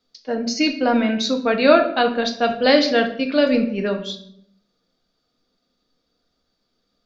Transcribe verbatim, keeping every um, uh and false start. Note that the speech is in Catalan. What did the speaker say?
Sensiblement superior al que estableix l'article vint-i-dos.